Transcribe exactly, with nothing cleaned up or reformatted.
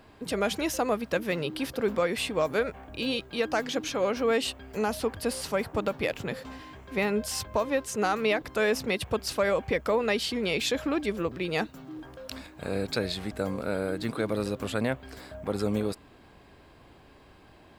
gdzie masz niesamowite wyniki w trójboju siłowym i je także przełożyłeś na sukces swoich podopiecznych. Więc powiedz nam, jak to jest mieć pod swoją opieką najsilniejszych ludzi w Lublinie. Cześć, witam. Dziękuję bardzo za zaproszenie. Bardzo miło.